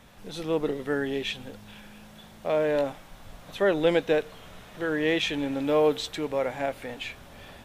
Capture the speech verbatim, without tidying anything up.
This is a little bit of a variation. I, uh, I try to limit that variation in the nodes to about a half inch.